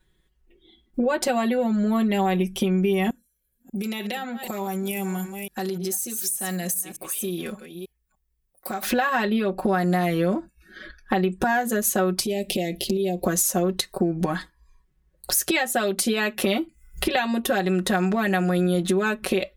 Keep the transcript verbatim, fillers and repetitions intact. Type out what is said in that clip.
Wote waliomuona walikimbia, binadamu kwa wanyama. Alijisifu sana siku hiyo. Kwa furaha aliyokuwa nayo, alipaza sauti yake akilia kwa sauti kubwa. Kusikia sauti yake, kila mtu alimtambua na mwenyeji wake